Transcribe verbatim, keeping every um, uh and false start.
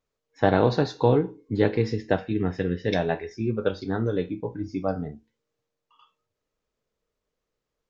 Zaragoza Skol, ya que es esta firma cervecera la que sigue patrocinando al equipo principalmente.